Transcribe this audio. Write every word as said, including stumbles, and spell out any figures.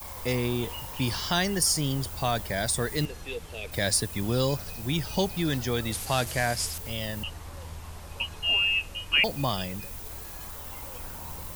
a behind-the-scenes podcast, or in-the-field podcast, if you will. We hope you enjoy these podcasts, and don't mind